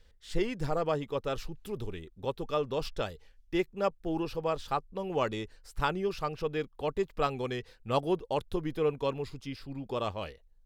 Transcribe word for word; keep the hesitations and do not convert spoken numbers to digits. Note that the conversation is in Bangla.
সেই ধারাবাহিকতার সূত্র ধরে গতকাল দশটায় টেকনাফ পৌরসভার সাত নং ওয়ার্ডে স্থানীয় সাংসদের কটেজ প্রাঙ্গণে নগদ অর্থ বিতরণ কর্মসূচি শুরু করা হয়